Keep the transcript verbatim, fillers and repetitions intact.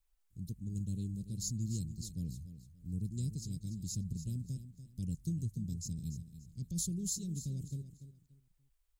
untuk mengendarai motor sendirian ke sekolah. Menurutnya kecelakaan bisa berdampak pada tumbuh kembang sang anak. Apa solusi yang ditawarkan